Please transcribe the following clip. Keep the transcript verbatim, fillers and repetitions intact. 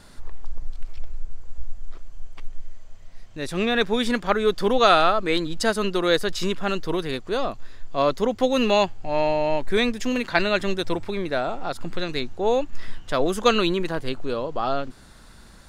네, 정면에 보이시는 바로 이 도로가 메인 이 차선 도로에서 진입하는 도로 되겠고요. 어, 도로폭은 뭐 어, 교행도 충분히 가능할 정도의 도로폭입니다. 아스콘 포장되어 있고, 자 오수관로 인입이 다 되어 있고요. 마,